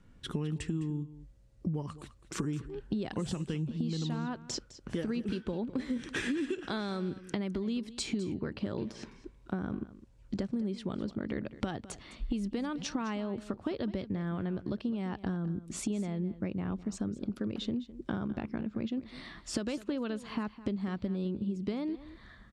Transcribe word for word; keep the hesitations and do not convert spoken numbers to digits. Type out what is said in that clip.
is going to walk free. Yes. Or something. He minimum. shot yeah. three people. um, and I believe two were killed. Um, definitely at least one was murdered. But he's been on trial for quite a bit now, and I'm looking at um, C N N right now for some information, um, background information. So basically what has hap- been happening, he's been